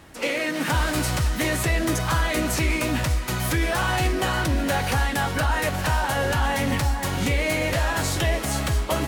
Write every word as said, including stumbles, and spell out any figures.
In Hand, wir sind ein Team, füreinander, keiner bleibt allein. Jeder Schritt und